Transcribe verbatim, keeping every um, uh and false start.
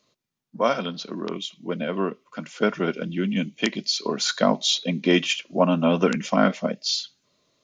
Violence arose whenever Confederate and Union pickets or scouts engaged one another in firefights.